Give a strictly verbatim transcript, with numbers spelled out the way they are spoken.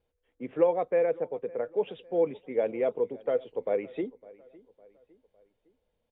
Η φλόγα πέρασε από τετρακόσιες πόλεις στη Γαλλία προτού φτάσει στο Παρίσι